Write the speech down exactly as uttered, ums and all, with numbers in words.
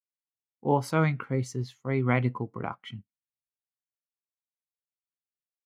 also increases free radical production.